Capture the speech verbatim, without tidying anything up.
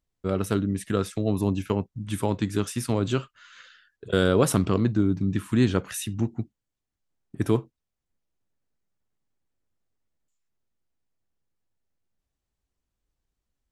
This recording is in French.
à la salle de musculation en faisant différents, différents exercices, on va dire. Euh, ouais, ça me permet de, de me défouler et j'apprécie beaucoup. Et toi?